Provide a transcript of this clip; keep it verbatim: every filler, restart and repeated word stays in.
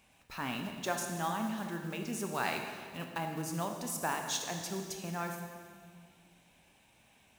Payne just nine hundred metres away and, and was not dispatched until ten oh five.